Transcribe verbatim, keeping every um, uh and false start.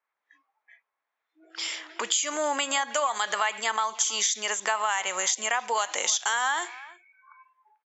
Почему у меня дома два дня молчишь, не разговариваешь, не работаешь, а?